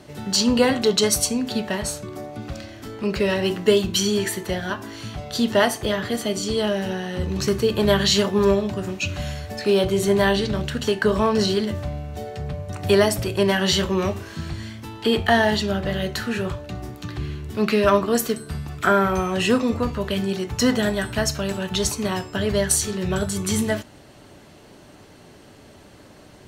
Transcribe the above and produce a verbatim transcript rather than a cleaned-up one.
jingle de Justin qui passe, donc euh, avec Baby, et cetera qui passe, et après ça dit, euh, donc c'était énergie Rouen en revanche, parce qu'il y a des énergies dans toutes les grandes villes, et là c'était énergie Rouen, et euh, je me rappellerai toujours. Donc euh, en gros c'était un jeu concours pour gagner les deux dernières places pour aller voir Justin à Paris-Bercy le mardi dix-neuf